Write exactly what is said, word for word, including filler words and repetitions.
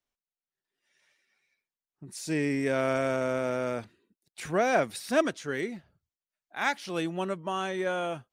Let's see. Uh, Trev Symmetry. Actually, one of my uh,